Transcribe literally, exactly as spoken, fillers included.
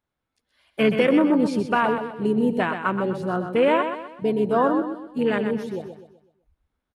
El terme municipal limita amb els d'Altea, Benidorm i La Nucia.